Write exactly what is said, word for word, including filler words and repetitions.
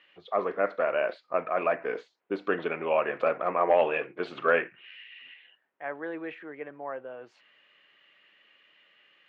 I was like, that's badass. I, I like this. This brings in a new audience. I, I'm, I'm all in. This is great. I really wish we were getting more of those.